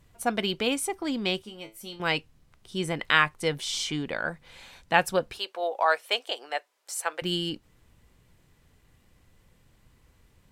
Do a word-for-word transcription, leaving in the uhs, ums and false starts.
somebody basically making it seem like he's an active shooter. That's what people are thinking, that somebody